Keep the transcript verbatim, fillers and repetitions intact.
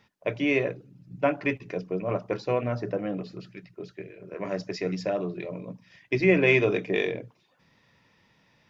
Aquí eh, dan críticas, pues, ¿no? Las personas y también los, los críticos que, más especializados, digamos, ¿no? Y sí he leído de que